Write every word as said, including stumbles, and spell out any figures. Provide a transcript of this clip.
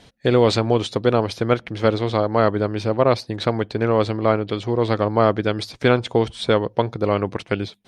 Eluase moodustab enamasti märkimisväärse osa majapidamise varast ning samuti on eluasemelaenudel suur osakaal majapidamiste finantskohustuse ja pankade laenuportfellis.